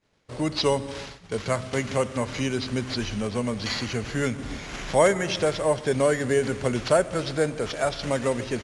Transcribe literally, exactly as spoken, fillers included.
Gut so, der Tag bringt heute noch vieles mit sich und da soll man sich sicher fühlen. Ich freue mich, dass auch der neu gewählte Polizeipräsident, das erste Mal, glaube ich, jetzt